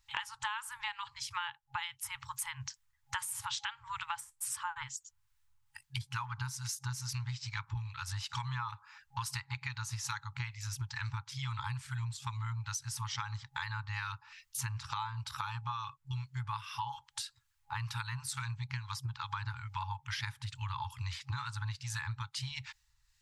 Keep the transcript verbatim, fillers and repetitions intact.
Also da sind wir noch nicht mal bei zehn Prozent, dass verstanden wurde, was das heißt. Ich glaube, das ist, das ist ein wichtiger Punkt. Also ich komme ja aus der Ecke, dass ich sage, okay, dieses mit Empathie und Einfühlungsvermögen, das ist wahrscheinlich einer der zentralen Treiber, um überhaupt ein Talent zu entwickeln, was Mitarbeiter überhaupt beschäftigt oder auch nicht. Ne? Also wenn ich diese Empathie